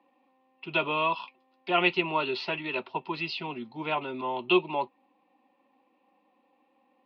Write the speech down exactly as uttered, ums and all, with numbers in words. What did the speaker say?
Tout d'abord, permettez-moi de saluer la proposition du gouvernement d'augmenter